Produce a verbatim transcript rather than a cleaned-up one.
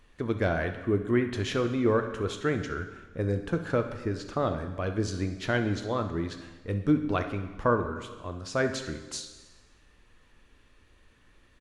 of a guide who agreed to show New York to a stranger and then took up his time by visiting Chinese laundries and bootblacking parlors on the side streets.